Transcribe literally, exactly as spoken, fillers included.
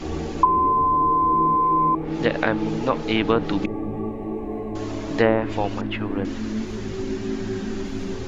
that I'm not able to be there for my children.